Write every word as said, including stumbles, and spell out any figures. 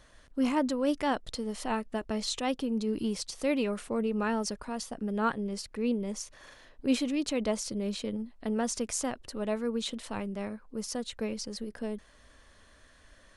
We had to wake up to the fact that by striking due east thirty or forty miles across that monotonous greenness, we should reach our destination, and must accept whatever we should find there with such grace as we could.